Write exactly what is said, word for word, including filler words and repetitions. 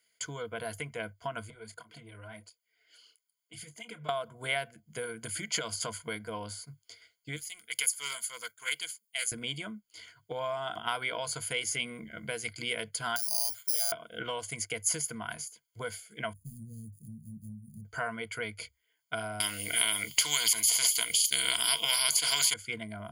tour, but I think their point of view is completely right. If you think about where the, the future of software goes, do you think it gets further and further creative as a medium? Or are we also facing basically a time of where a lot of things get systemized with, you know, parametric um, um, tools and systems? Uh, how, how's, how's your feeling